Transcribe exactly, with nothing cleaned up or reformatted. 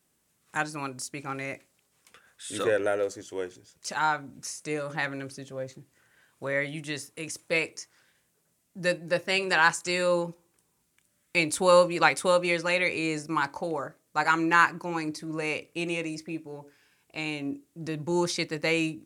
I just wanted to speak on that. You've so, had a lot of those situations. I'm still having them situations where you just expect the the thing that I still in twelve like twelve years later is my core. Like I'm not going to let any of these people and the bullshit that they